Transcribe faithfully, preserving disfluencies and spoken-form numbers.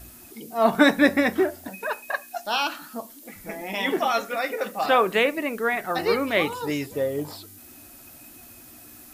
Oh. Stop. Man. You paused it. I get a pause. So David and Grant are roummates pause. these days.